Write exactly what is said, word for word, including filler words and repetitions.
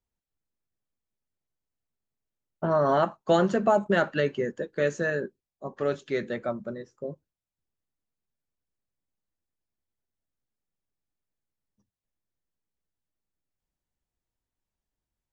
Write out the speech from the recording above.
हाँ, आप कौन से पाथ में अप्लाई किए थे, कैसे अप्रोच किए थे कंपनीज को?